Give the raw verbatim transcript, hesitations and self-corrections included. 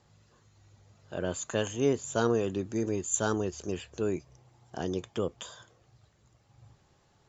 расскажи самый любимый самый смешной анекдот